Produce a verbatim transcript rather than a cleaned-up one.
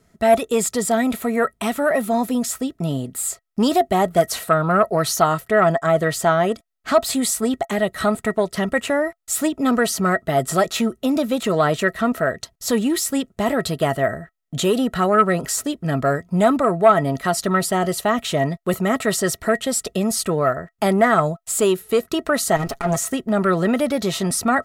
Bed is designed for your ever-evolving sleep needs. Need a bed that's firmer or softer on either side? Helps you sleep at a comfortable temperature? Sleep Number Smart Beds let you individualize your comfort, so you sleep better together. J D Power ranks Sleep Number number one in customer satisfaction with mattresses purchased in-store. And now, save fifty percent on the Sleep Number Limited Edition Smart